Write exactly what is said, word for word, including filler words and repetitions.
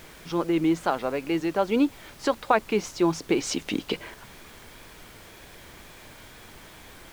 des messages avec les États-Unis sur trois questions spécifiques.